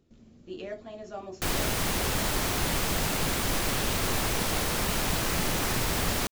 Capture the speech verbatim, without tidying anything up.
The airplane is almost